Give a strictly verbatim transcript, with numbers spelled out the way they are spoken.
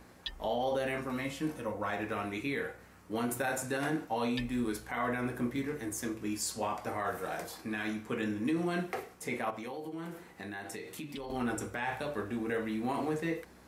all that information, it'll write it onto here. Once that's done, all you do is power down the computer and simply swap the hard drives. Now you put in the new one, take out the old one, and that's it. Keep the old one as a backup or do whatever you want with it.